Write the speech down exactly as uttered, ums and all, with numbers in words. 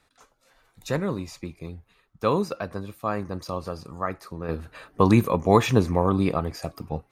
Generally speaking, those identifying themselves as "right to live" believe abortion is morally unacceptable.